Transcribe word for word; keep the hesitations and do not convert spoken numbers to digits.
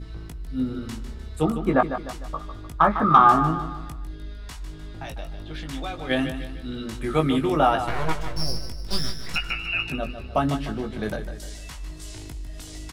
嗯，总体来还是蛮爱的，就是你外国人，嗯，比如说迷路了，可能帮你指路之类的。